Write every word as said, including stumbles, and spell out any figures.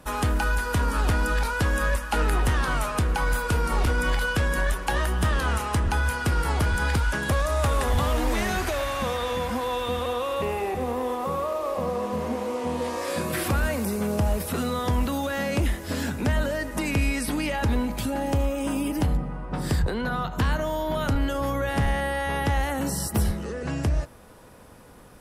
No, I don't want no rest.